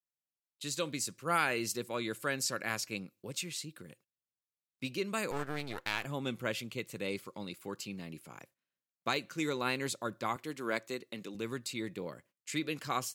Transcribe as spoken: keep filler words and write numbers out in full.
Just don't be surprised if all your friends start asking, what's your secret? Begin by ordering your at-home impression kit today for only fourteen ninety-five dollars. Bite Clear aligners are doctor-directed and delivered to your door. Treatment costs